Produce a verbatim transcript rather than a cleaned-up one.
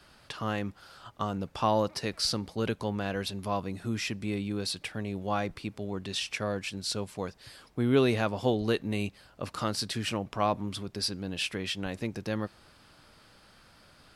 time on the politics, some political matters involving who should be a U S attorney, why people were discharged, and so forth. We really have a whole litany of constitutional problems with this administration. I think the Democrats